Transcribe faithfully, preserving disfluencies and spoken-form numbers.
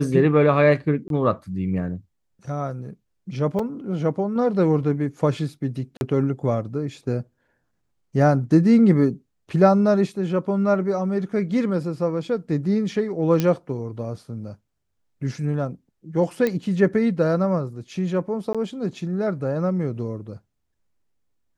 bizleri böyle hayal kırıklığına uğrattı diyeyim yani. Yani Japon Japonlar da orada bir faşist bir diktatörlük vardı işte. Yani dediğin gibi planlar işte Japonlar bir Amerika girmese savaşa dediğin şey olacaktı orada aslında. Düşünülen. Yoksa iki cepheyi dayanamazdı. Çin-Japon savaşında Çinliler dayanamıyordu orada.